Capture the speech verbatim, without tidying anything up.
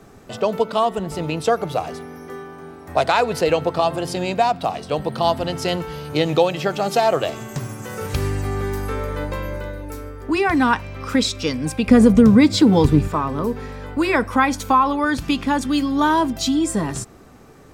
Don't put confidence in being circumcised. Like I would say, don't put confidence in being baptized. Don't put confidence in, in going to church on Saturday. We are not Christians because of the rituals we follow. We are Christ followers because we love Jesus.